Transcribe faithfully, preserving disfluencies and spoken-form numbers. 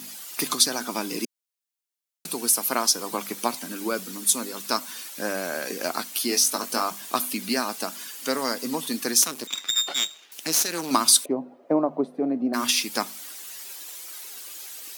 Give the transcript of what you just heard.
che cos'è la cavalleria. Questa frase da qualche parte nel web, non so in realtà eh, a chi è stata affibbiata, però è molto interessante. Essere un maschio è una questione di nascita.